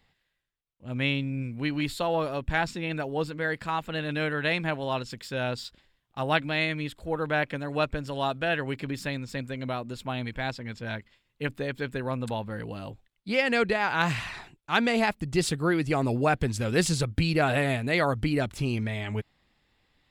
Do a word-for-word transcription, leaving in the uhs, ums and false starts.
I mean, we, we saw a, a passing game that wasn't very confident, and Notre Dame have a lot of success. I like Miami's quarterback and their weapons a lot better. We could be saying the same thing about this Miami passing attack if they if, if they run the ball very well. Yeah, no doubt. I I may have to disagree with you on the weapons, though. This is a beat-up, man. They are a beat-up team, man. With